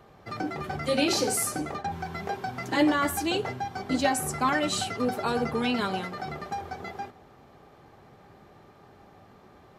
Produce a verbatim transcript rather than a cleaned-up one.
Delicious. And lastly, you just garnish with all the green onion.